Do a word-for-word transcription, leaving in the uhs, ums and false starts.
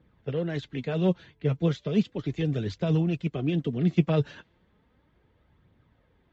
Perón ha explicado que ha puesto a disposición del Estado un equipamiento municipal